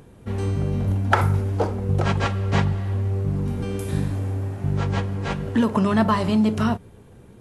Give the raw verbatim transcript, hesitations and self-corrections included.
ලොකු නෝනා බය වෙන්න එපා.